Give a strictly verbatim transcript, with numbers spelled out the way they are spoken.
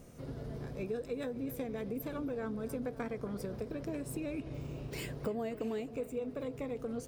Ellos, ellos dicen, dice el hombre que la mujer siempre está reconocida. ¿Usted cree que decía ahí? ¿Cómo es? ¿Cómo es? Que siempre hay que reconocer